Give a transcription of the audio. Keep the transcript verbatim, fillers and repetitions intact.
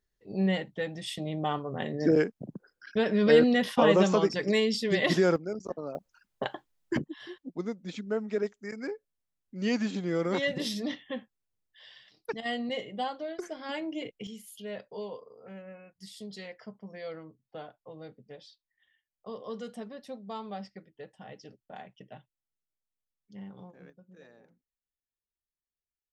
Ne de düşüneyim ben bunu hani. Şey, Ve- evet. Benim ne Arada faydam sana olacak? Ne işimi? gülüyorum değil mi sana? Bunu düşünmem gerektiğini niye düşünüyorum? Niye düşünüyorum? Yani ne- daha doğrusu hangi hisle o e, düşünceye kapılıyorum da olabilir. O, o da tabii çok bambaşka bir detaycılık belki de. Yani onu Evet. da e, bilemiyorum.